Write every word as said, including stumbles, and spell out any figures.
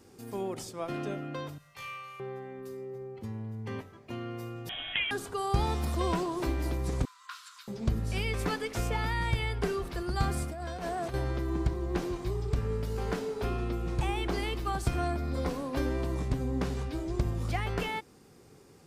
voor zwakte. Alles komt goed, is wat ik zei en droeg de lasten. Eén blik was genoeg, jij kent